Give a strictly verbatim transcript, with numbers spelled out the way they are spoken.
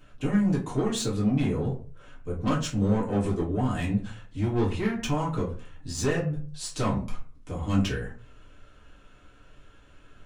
During the course of the meal, but much more over the wine, you will hear talk of Zeb Stump, the hunter.